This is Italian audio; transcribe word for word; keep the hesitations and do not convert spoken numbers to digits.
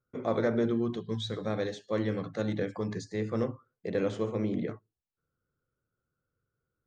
Avrebbe dovuto conservare le spoglie mortali del conte Stefano e della sua famiglia.